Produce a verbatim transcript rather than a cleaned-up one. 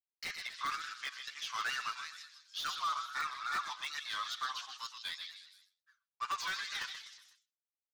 In die vraag vindt u dus van Real Madrid zomaar een aantal dingen die aan het Spaans voetbal betekenen. Maar dat zijn niet echt.